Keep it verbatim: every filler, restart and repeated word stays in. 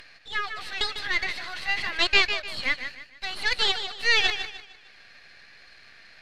要不是溜出来的时候身上没带够钱，本小姐也不至于。